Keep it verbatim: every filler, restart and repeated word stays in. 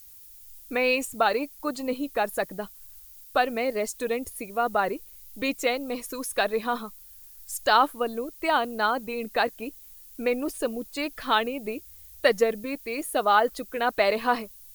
ਮੈਂ ਇਸ ਬਾਰੇ ਕੁੱਝ ਨਹੀਂ ਕਰ ਸਕਦਾ, ਪਰ ਮੈਂ ਰੈਸਟੋਰੈਂਟ ਸੇਵਾ ਬਾਰੇ ਬੇਚੈਨ ਮਹਿਸੂਸ ਕਰ ਰਿਹਾ ਹਾਂ। ਸਟਾਫ ਵੱਲੋਂ ਧਿਆਨ ਨਾ ਦੇਣ ਕਰਕੇ ਮੈਨੂੰ ਸਮੁੱਚੇ ਖਾਣੇ ਦੇ ਤਜਰਬੇ 'ਤੇ ਸਵਾਲ ਚੁੱਕਣਾ ਪੈ ਰਿਹਾ ਹੈ।